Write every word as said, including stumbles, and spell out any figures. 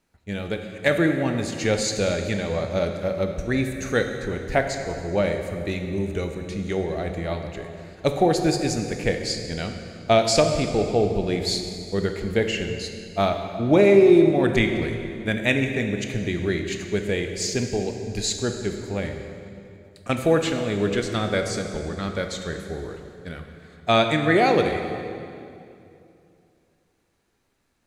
You know, that everyone is just, uh, you know, a, a, a brief trip to a textbook away from being moved over to your ideology. Of course, this isn't the case, you know. Uh, some people hold beliefs or their convictions uh, way more deeply than anything which can be reached with a simple descriptive claim. Unfortunately, we're just not that simple. We're not that straightforward, you know. Uh, in reality,